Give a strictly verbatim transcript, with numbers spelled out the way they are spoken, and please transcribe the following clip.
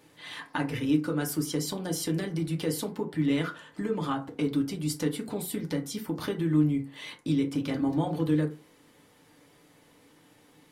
Agréé comme association nationale d'éducation populaire, le M R A P est doté du statut consultatif auprès de l'ONU. Il est également membre de la